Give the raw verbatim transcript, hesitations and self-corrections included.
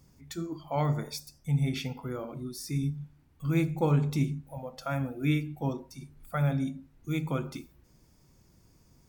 To harvest in Haitian Creole, you say récolter. One more time, récolter. Finally, récolter.